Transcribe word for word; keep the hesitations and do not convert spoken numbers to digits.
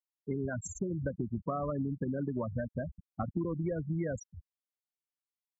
en la celda que ocupaba en un penal de Oaxaca, Arturo Díaz Díaz